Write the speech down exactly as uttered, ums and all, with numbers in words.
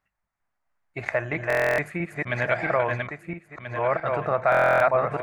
يخليك تختفي من الإحراج، من الإحراج تضغط على